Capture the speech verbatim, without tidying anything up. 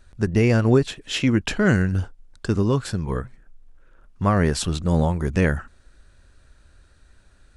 The day on which she returned to the Luxembourg, Marius was no longer there.